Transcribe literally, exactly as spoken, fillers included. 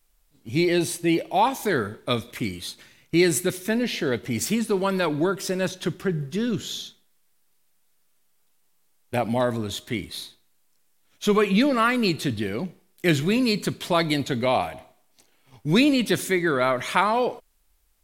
He is the author of peace. He is the finisher of peace. He's the one that works in us to produce that marvelous peace. So what you and I need to do is we need to plug into God. We need to figure out how